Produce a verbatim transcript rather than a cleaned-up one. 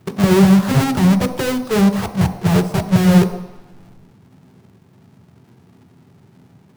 係用香港的基建吸納藝術類